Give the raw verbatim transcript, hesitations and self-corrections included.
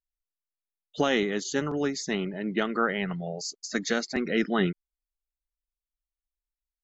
Play is generally seen in younger animals, suggesting a link.